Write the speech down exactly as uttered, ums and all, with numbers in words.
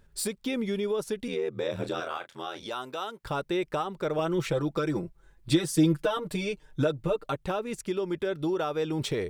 સિક્કિમ યુનિવર્સિટીએ બે હજાર આઠમાં યાંગાંગ ખાતે કામ કરવાનું શરૂ કર્યું, જે સિંગતામથી લગભગ અઠ્ઠાવીસ કિલોમીટર દૂર આવેલું છે.